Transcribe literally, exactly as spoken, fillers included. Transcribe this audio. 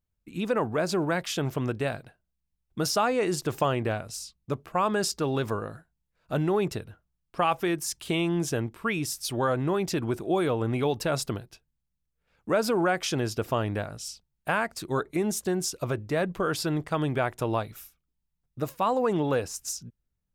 even a resurrection from the dead. Messiah is defined as the promised deliverer, anointed. Prophets, kings, and priests were anointed with oil in the Old Testament. Resurrection is defined as act or instance of a dead person coming back to life. The following lists